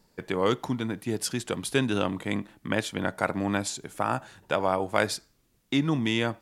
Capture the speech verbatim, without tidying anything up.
at det var jo ikke kun den her, de her triste omstændigheder omkring matchvinder Carmonas far. Der var jo faktisk endnu mere